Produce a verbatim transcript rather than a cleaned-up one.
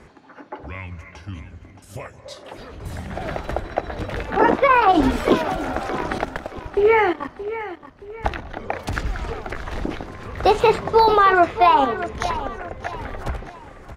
Round two, fight. Yeah, yeah, yeah. This is for my revenge.